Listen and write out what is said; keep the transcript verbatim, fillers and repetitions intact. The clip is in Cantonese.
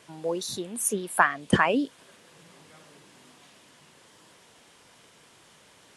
唔會顯示繁體